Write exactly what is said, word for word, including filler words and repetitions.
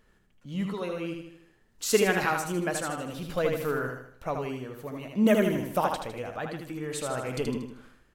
ukulele, sitting on the house, he would mess around with it. He played for probably a year before me. I never even thought to pick it up. I did theater, so I, like I didn't